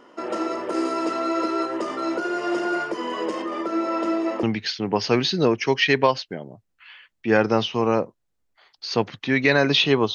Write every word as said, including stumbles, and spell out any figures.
Bunun bir kısmını basabilirsin de o çok şey basmıyor ama. Bir yerden sonra sapıtıyor. Genelde şey basıyor.